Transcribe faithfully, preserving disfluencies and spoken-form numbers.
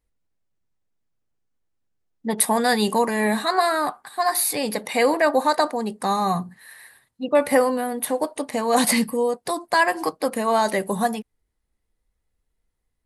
근데 저는 이거를 하나, 하나씩 이제 배우려고 하다 보니까 이걸 배우면 저것도 배워야 되고 또 다른 것도 배워야 되고 하니까